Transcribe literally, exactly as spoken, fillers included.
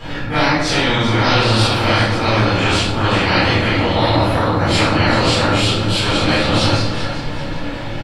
Back to how does this affect other than just really making people along for certain air listeners, because it makes no sense.